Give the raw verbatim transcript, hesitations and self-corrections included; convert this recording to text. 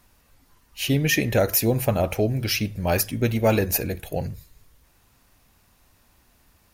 Chemische Interaktion von Atomen geschieht meist über die Valenzelektronen.